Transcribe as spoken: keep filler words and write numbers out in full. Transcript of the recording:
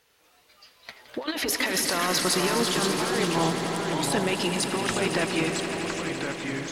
One of his co-stars was a young John Barrymore, also making his Broadway debut.